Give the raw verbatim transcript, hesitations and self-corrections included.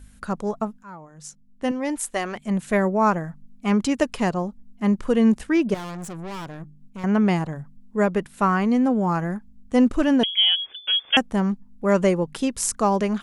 couple of hours. Then rinse them in fair water. Empty the kettle and put in three gallons of water and the madder. Rub it fine in the water, then put in the let them where they will keep scalding